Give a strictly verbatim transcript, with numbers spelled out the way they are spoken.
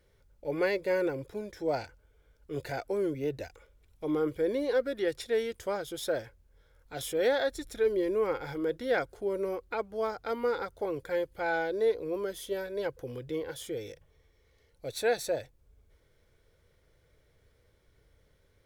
Ɔman Ghana mpuntuo a nka ɔnwie da. Ɔmanpanin abediakyerɛ yi toa so sɛ, asɔeɛ atitire mmienu a Ahmadiyya kuo no aboa ama akɔ nkan paa ne nwomasua ne apɔmuden asoɛyɛ. Ɔkyerɛ sɛ